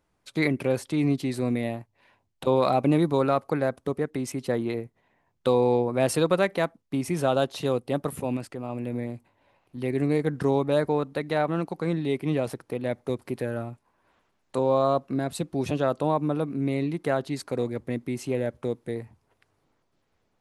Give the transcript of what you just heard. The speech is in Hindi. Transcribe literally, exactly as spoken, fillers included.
उसकी इंटरेस्ट ही इन्हीं चीज़ों में है। तो आपने भी बोला आपको लैपटॉप या पीसी चाहिए। तो वैसे तो पता है क्या, पीसी ज़्यादा अच्छे होते हैं परफॉर्मेंस के मामले में। लेकिन उनका एक ड्रॉबैक होता है कि आप ना उनको कहीं लेके नहीं जा सकते लैपटॉप की तरह। तो आप मैं आपसे पूछना चाहता हूँ, आप मतलब मेनली क्या चीज़ करोगे अपने पीसी या लैपटॉप पे?